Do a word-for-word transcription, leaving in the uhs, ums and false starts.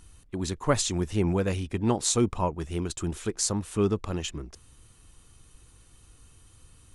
It was a question with him whether he could not so part with him as to inflict some further punishment.